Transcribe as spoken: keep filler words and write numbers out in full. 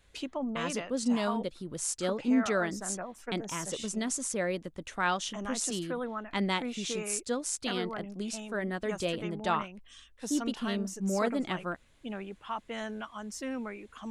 People made as it, it was known that he was still in durance, and as issue. it was necessary that the trial should and proceed, really and that he should still stand at least for another day in the dock, he became more than like, ever. You know, you pop in on Zoom or you come